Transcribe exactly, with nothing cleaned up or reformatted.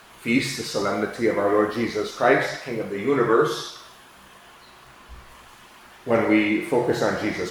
feast, the solemnity of our Lord Jesus Christ, King of the universe, when we focus on Jesus